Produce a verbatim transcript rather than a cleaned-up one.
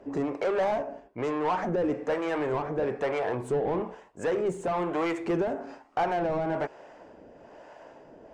تنقلها من واحدة للتانية من واحدة للتانية and so on، زي الساوند ويف كده. انا لو انا